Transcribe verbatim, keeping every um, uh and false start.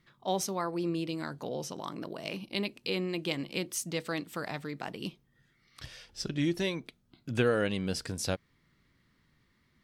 Also, are we meeting our goals along the way? And, it, and again, it's different for everybody. So do you think there are any misconceptions